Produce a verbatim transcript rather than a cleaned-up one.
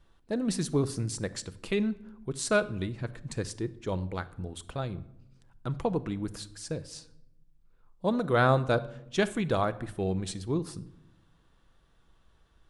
Then Missus Wilson's next of kin would certainly have contested John Blackmore's claim, and probably with success, on the ground that Geoffrey died before Missus Wilson.